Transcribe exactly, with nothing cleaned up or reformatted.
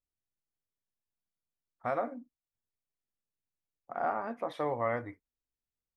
حالا. آه، هيطلع شبهه عادي.